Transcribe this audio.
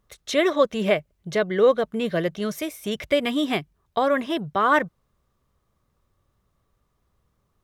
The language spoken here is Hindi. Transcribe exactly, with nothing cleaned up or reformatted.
चिढ़ होती है जब लोग अपनी गलतियों से सीखते नहीं हैं और उन्हें बार